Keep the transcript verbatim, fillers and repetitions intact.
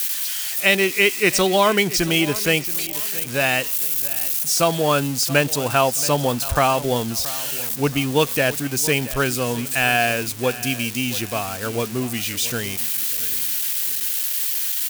And it, it, it's alarming to me to think that someone's mental health, someone's problems would be looked at through the same prism as what D V Ds you buy or what movies you stream.